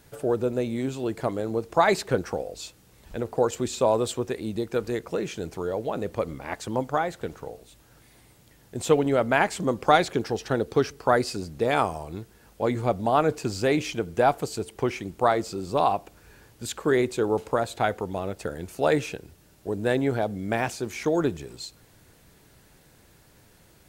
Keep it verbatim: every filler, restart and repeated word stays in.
For then they usually come in with price controls. And of course we saw this with the Edict of Diocletian in three oh one. They put maximum price controls. And so when you have maximum price controls trying to push prices down, while you have monetization of deficits pushing prices up, this creates a repressed hypermonetary inflation, where then you have massive shortages.